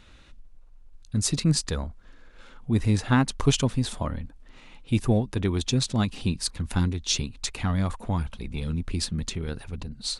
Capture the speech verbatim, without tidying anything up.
And sitting still, with his hat pushed off his forehead, he thought that it was just like Heat's confounded cheek to carry off quietly the only piece of material evidence